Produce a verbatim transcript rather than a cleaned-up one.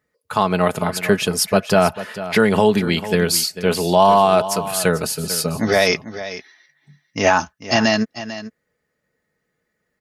common Orthodox churches, but uh, during Holy Week, there's there's lots of services. So right, right, yeah, yeah. and then and then